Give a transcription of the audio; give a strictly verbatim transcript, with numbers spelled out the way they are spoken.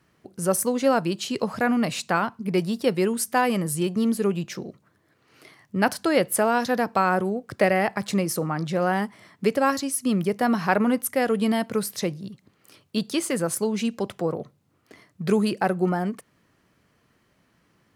zasloužila větší ochranu než ta, kde dítě vyrůstá jen s jedním z rodičů. Nadto je celá řada párů, které, ač nejsou manželé, vytváří svým dětem harmonické rodinné prostředí. I ti si zaslouží podporu. Druhý argument